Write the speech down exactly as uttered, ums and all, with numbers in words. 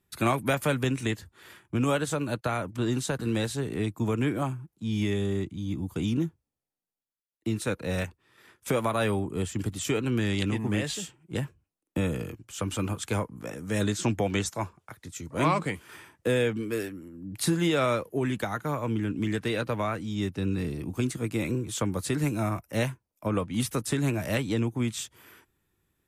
Skal nok i hvert fald vente lidt. Men nu er det sådan, at der er blevet indsat en masse øh, guvernører i, øh, i Ukraine. Indsat af... Før var der jo øh, sympatisørerne med Janukovic. En masse? Ja. Øh, som sådan skal være lidt som borgmestre-agtige typer. Ah, okay. Øh, tidligere oligarker og milliardærer, der var i øh, den øh, ukrainske regering, som var tilhængere af, og lobbyister tilhængere af Janukovic,